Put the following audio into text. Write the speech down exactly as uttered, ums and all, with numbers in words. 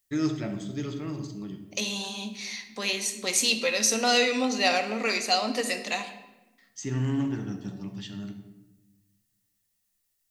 Tienes los planos, tú tienes los planos, los tengo yo. Eh, pues, pues sí, pero eso no debimos de haberlo revisado antes de entrar. Sí, no, no, no, pero, pero, pero no lo pasaron algo.